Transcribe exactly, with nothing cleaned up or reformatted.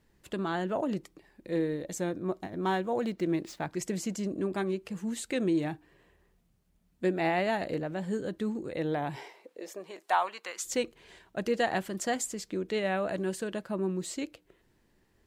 Det er meget alvorligt, øh, altså meget alvorligt demens faktisk. Det vil sige, at de nogle gange ikke kan huske mere, hvem er jeg, eller hvad hedder du, eller sådan helt dagligdags ting. Og det, der er fantastisk jo, det er jo, at når så der kommer musik,